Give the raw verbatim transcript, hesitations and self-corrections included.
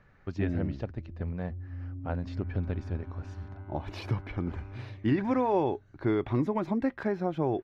아버지의 음. 삶이 시작됐기 때문에 많은 지도 편달이 있어야 될 것 같습니다. 어, 지도 편달. 일부러 그 방송을 선택해서